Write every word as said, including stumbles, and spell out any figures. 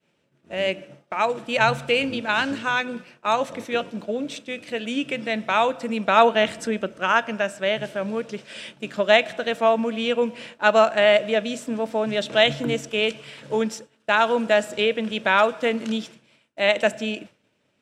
die auf den im Anhang aufgeführten Grundstücke liegenden Bauten im Baurecht zu übertragen. Das wäre vermutlich die korrektere Formulierung, aber äh, wir wissen, wovon wir sprechen. Es geht uns darum, dass eben die Bauten nicht, äh, dass die